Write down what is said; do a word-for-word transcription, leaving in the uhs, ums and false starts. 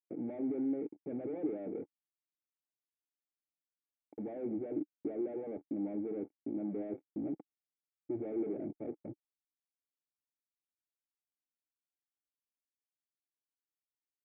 Van Gölü'nün kenarı var ya abi. Bayağı güzel yerler var aslında, manzara açısından, doğa açısından. Güzeldir yani zaten.